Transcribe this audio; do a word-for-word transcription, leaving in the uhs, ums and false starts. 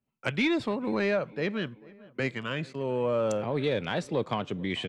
Adidas on the way up. They've been making nice little. Uh, oh yeah, nice little contribution.